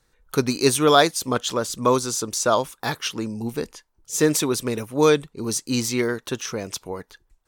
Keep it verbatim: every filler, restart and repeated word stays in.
Could the Israelites, much less Moses himself, actually move it? Since it was made of wood, it was easier to transport.